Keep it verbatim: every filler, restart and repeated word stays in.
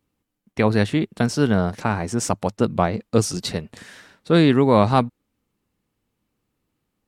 掉下去，但是呢，它还是 supported by 二十千，所以如果它